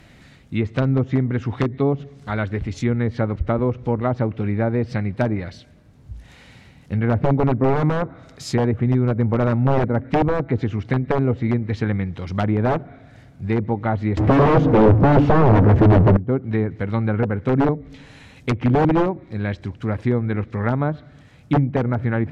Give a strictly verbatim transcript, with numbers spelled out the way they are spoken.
y estando siempre sujetos a las decisiones adoptadas por las autoridades sanitarias. En relación con el programa, se ha definido una temporada muy atractiva que se sustenta en los siguientes elementos: variedad de épocas y estilos, de curso, de, perdón, del repertorio, equilibrio en la estructuración de los programas, internacionalización